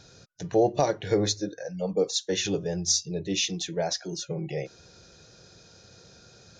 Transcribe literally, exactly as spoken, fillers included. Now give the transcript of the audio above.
The ballpark hosted a number of special events in addition to Rascals' home game.